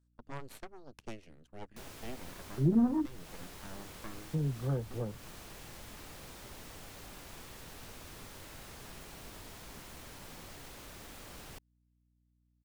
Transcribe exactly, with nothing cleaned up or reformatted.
Upon several occasions, we have had babies about mm-hmm. Good, good.